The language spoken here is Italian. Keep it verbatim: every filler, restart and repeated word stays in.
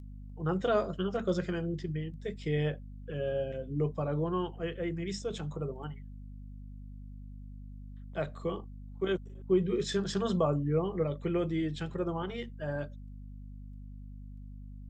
Un'altra, un'altra cosa che mi è venuta in mente è che eh, lo paragono. Hai, hai mai visto C'è ancora domani? Ecco, que- quei due, se, se non sbaglio, allora quello di C'è ancora domani è